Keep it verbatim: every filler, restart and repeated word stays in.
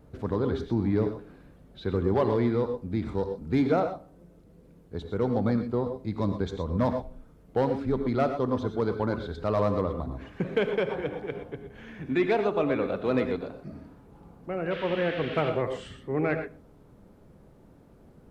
Foro del estudio, se lo llevó al oído, dijo, diga, esperó un momento y contestó, no, Poncio Pilato no se puede poner, se está lavando las manos. Ricardo Palmerola, tu anécdota. Bueno, yo podría contar dos. Una